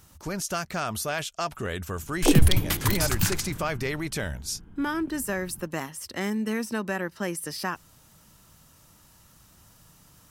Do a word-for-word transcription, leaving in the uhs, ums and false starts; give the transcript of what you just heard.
Quince.com slash upgrade for free shipping and three sixty-five day returns. Mom deserves the best, and there's no better place to shop.